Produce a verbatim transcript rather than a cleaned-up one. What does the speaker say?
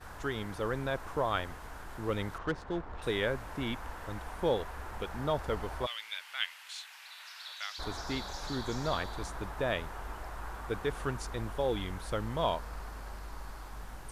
Dreams are in their prime, running crystal clear, deep and full, but not overflowing their banks. About as deep through the night as the day, the difference in volume so marked